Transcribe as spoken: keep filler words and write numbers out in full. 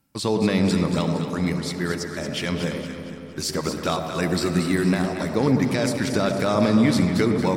Household names in the realm of premium spirits and champagne. Discover the top flavors of the year now by going to Caskers dot com and using code